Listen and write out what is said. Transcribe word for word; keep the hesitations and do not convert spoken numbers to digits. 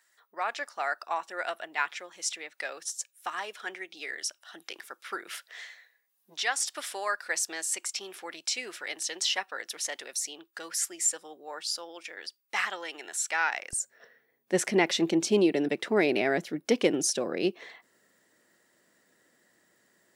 Roger Clark, author of A Natural History of Ghosts, five hundred Years of Hunting for Proof. Just before Christmas sixteen forty-two, for instance, shepherds were said to have seen ghostly Civil War soldiers battling in the skies. This connection continued in the Victorian era through Dickens' story.